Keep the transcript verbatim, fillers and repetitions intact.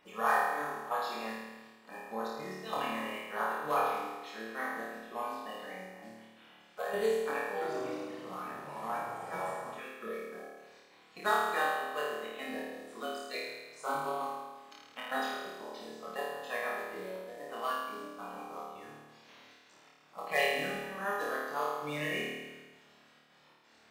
He rides around watching it, and of course who's filming it and graphic watching, sure friend doesn't go on spec or anything. But it is kind of cool to use this line, and I like this house, which is great. But he's also got some clips at the end of it. It's a lipstick sunblock, and that's really cool too, so definitely check out the video. It's a lot of things talking about you. Okay, new member of the reptile community.